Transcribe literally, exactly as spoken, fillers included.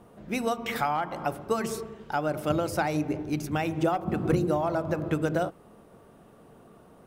We worked hard. Of course, our fellow Sahib, it's my job to bring all of them together.